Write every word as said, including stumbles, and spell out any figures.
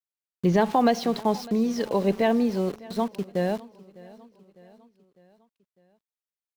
Les informations transmises auraient permis aux enquêteurs